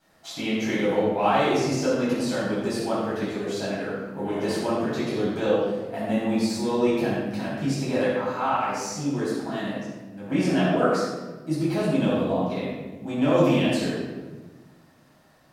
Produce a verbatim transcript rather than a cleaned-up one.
the intrigue of, well, why is he suddenly concerned with this one particular senator or with this one particular bill? And then we slowly kind of, kind of piece together, aha, I see where his plan is. And the reason that works is because we know the long game. We know the answer.